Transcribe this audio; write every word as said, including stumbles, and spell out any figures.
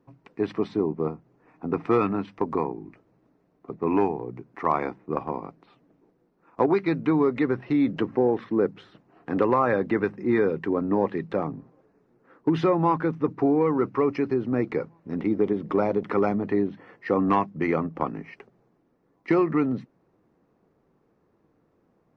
is for silver, and the furnace for gold, but the Lord trieth the hearts. A wicked doer giveth heed to false lips, and a liar giveth ear to a naughty tongue. Whoso mocketh the poor reproacheth his Maker, and he that is glad at calamities shall not be unpunished. Children's